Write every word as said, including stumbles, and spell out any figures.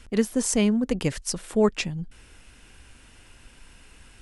It is the same with the gifts of fortune.